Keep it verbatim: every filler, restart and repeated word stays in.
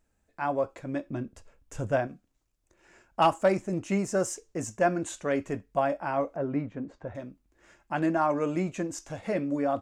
our commitment to them. Our faith in Jesus is demonstrated by our allegiance to him. And in our allegiance to him, we are